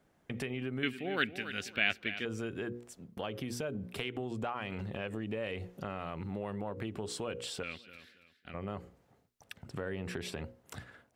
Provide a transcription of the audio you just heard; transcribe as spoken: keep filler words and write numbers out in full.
continue to move forward to this path, because it, it's like you said, cable's dying every day. Um, more and more people switch. So I don't know. It's very interesting.